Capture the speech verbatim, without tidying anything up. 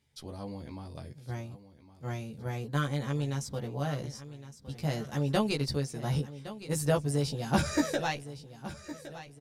That's what I want in my life. Right. Right, right. No, and I mean, that's what it was. Because, I mean, don't get it twisted. Like, it's a dope position, y'all. Like,